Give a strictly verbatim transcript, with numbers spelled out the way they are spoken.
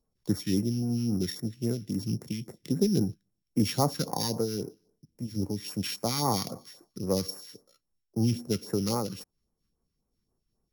Deswegen müssen wir diesen Krieg gewinnen. Ich hasse aber diesen russischen Staat, was nicht national ist.